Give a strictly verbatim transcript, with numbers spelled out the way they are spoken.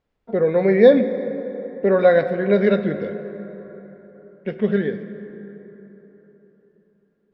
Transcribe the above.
pero no muy bien, pero la gasolina es gratuita. ¿Qué escogerías?